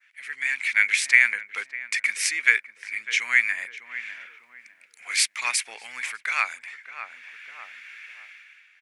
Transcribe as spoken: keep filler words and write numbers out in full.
Every man can understand it, but to conceive it and enjoin it was possible only for God.